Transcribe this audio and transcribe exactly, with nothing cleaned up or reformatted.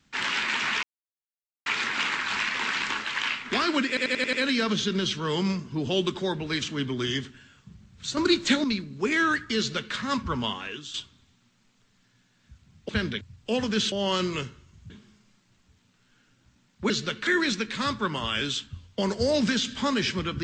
Why would any of us in this room who hold the core beliefs we believe, somebody tell me where is the compromise spending all of this on, where's the, where is the compromise on all this punishment of the